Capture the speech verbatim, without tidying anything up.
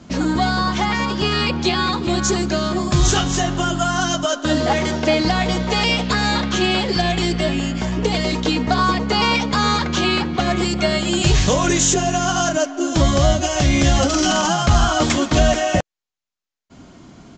हुआ है ये क्या मुझको, सबसे बगावत लड़ते लड़ते आंखें लड़ गई, दिल की बातें आंखें पढ़ गई, थोड़ी शरारत हो गई, अल्लाह माफ करे।